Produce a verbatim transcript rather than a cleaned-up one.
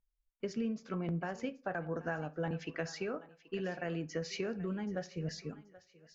És l'instrument bàsic per abordar la planificació i la realització d'una investigació.